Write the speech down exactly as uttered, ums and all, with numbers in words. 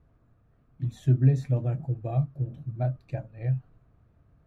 Il se blesse lors d'un combat contre Matt Garner.